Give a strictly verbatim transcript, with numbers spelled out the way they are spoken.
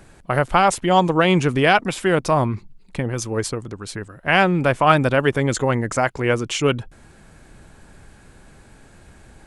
"I have passed beyond the range of the atmosphere, Tom," came his voice over the receiver, "and I find that everything is going exactly as it should."